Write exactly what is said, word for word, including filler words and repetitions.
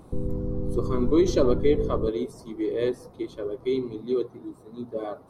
سخنگوی شبکه خبری سی بی اس که شبکه ملی و تلویزیونی در